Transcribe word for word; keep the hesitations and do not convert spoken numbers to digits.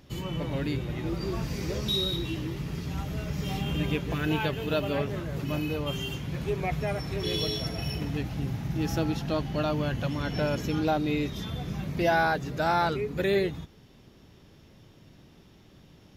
पकौड़ी देखिए, पानी का पूरा बंदोबस्त। देखिए ये सब स्टॉक पड़ा हुआ है, टमाटर, शिमला मिर्च, प्याज, दाल, ब्रेड।